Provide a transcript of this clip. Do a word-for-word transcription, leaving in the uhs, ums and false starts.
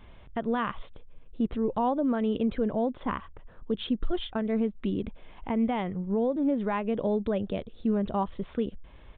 At last, he threw all the money into an old sack, which he pushed under his bed, and then, rolled in his ragged old blanket, he went off to sleep.